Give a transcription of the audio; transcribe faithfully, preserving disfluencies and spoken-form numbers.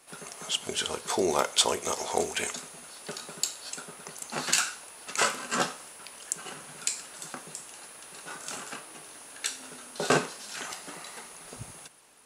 I suppose if I pull that tight, that'll hold it.